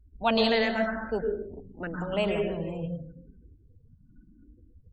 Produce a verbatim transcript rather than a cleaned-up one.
วันนี้เลยได้ปะคือมันต้องเล่นแล้วเลย